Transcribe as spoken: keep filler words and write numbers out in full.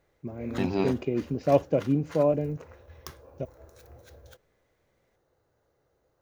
meine. Mhm. Ich denke, ich muss auch dahin fahren.